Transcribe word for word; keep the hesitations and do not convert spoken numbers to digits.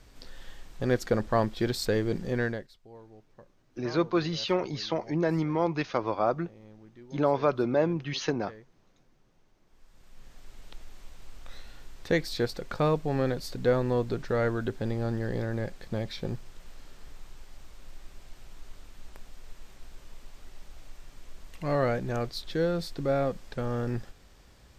And it's going to prompt you to save it. Internet Explorer will Les oppositions y sont unanimement défavorables. Il en va de même du Sénat. Takes just a couple minutes to download the driver depending on your internet connection. Alright, now it's just about done.